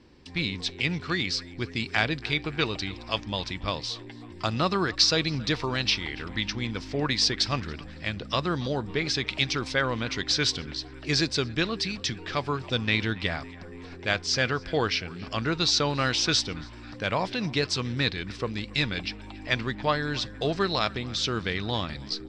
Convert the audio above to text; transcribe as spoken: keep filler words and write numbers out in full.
Speeds increase with the added capability of multi-pulse. Another exciting differentiator between the forty-six hundred and other more basic interferometric systems is its ability to cover the nadir gap, that center portion under the sonar system that often gets omitted from the image and requires overlapping survey lines.